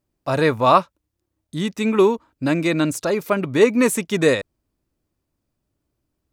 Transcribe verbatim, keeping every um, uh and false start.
ಅರೇ ವಾಹ್! ಈ ತಿಂಗ್ಳು ನಂಗೆ ನನ್ ಸ್ಟೈಫಂಡ್ ಬೇಗ್ನೇ ಸಿಕ್ಕಿದೆ!